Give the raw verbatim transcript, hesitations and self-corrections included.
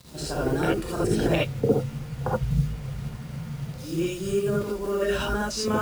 そしたらなんとかですかね。ギリギリのところで放ちます。